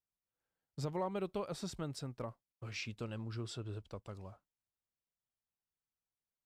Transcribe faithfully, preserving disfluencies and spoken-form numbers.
Zavoláme do toho assessment centra. Hoší, to nemůžou se zeptat takhle.